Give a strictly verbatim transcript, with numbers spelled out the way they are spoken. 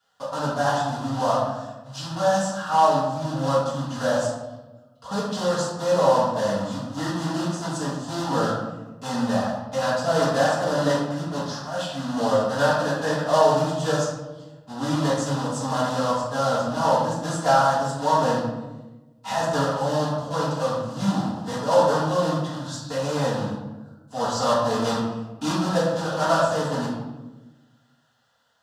unabashed you are. Dress how you want to dress. Put your spin on things. Your unique sense of humor in that. And I tell you, that's going to make people trust you more. They're not going to think, oh, he's just remixing what somebody else does. No, this, this guy, this woman has their own point of view. They know they're willing to stand for something. And even if, I'm not saying